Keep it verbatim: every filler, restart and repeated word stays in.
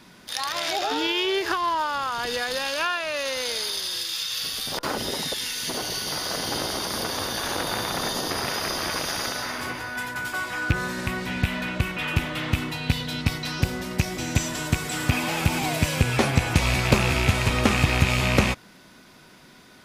Yeehaw! Ay, ay, ay, ay.